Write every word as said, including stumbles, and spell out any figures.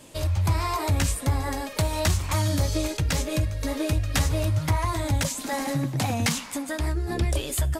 점잖은 맘을 뒤섞어